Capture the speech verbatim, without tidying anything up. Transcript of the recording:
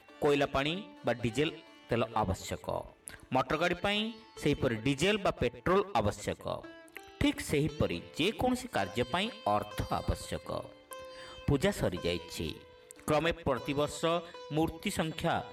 कोयला पानी बा डीजेल तेल आवश्यक। मोटर गाड़ी पाई सेहीपरि डीजेल बा पेट्रोल आवश्यक। ठीक सेहीपरि जेकोसी कार्य पाई अर्थ आवश्यक। पूजा सरी जाइछि। क्रमे प्रतिवर्ष मूर्ति संख्या